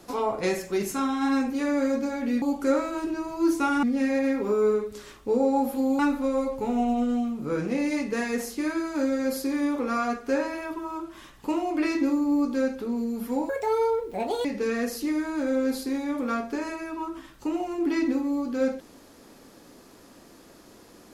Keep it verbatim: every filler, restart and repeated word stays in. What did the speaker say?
Ô Esprit Saint, Dieu de lumière, que nous admire, ô vous invoquons, venez des cieux sur la terre, comblez-nous de tous vos dons, venez des cieux sur la terre, comblez-nous de